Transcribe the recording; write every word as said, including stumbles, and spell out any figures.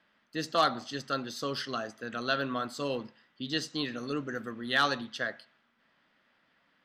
This dog was just under-socialized at eleven months old. He just needed a little bit of a reality check.